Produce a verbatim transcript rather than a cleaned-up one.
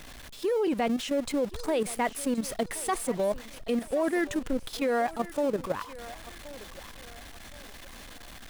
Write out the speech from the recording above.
Here we venture to a place that seems accessible in order to procure a photograph.